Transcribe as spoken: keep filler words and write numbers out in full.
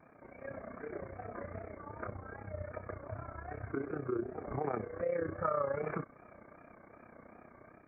This is the, hold on. Fair time.